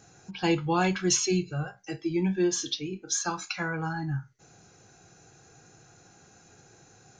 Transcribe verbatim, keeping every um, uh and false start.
played wide receiver at the University of South Carolina.